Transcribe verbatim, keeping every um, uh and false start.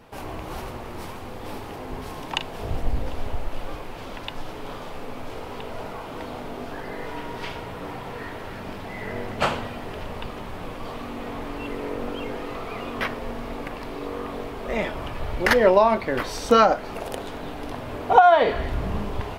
Damn, Lanier Lawn Care sucks. Hey!